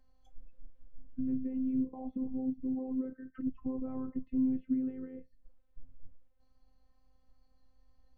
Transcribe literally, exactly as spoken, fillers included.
The venue also holds the world record for the twelve hour continuous relay race.